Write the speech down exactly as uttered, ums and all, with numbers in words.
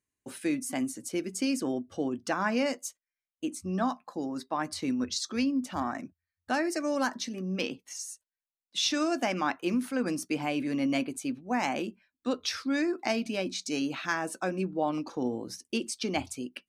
food sensitivities or poor diet. It's not caused by too much screen time. Those are all actually myths. Sure, they might influence behaviour in a negative way, but true A D H D has only one cause. It's genetic.